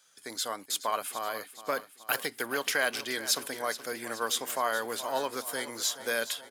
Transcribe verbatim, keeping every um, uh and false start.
things on Spotify. But I think the real tragedy in something like the Universal Fire was all of the things that